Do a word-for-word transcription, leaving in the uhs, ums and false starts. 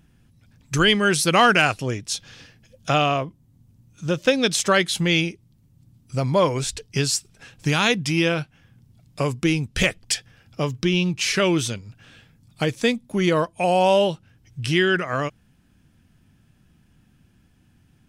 dreamers that aren't athletes. Uh, the thing that strikes me the most is the idea of being picked, of being chosen. I think we are all geared our